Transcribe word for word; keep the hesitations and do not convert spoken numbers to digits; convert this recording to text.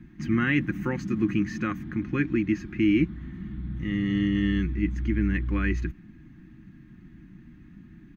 It's made the frosted looking stuff completely disappear, and it's given that glazed effect.